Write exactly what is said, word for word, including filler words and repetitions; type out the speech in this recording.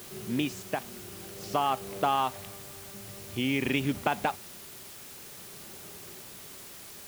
mistä saattaa hiiri hypätä